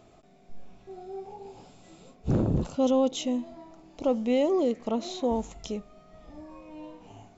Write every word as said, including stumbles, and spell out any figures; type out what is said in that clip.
короче про белые кроссовки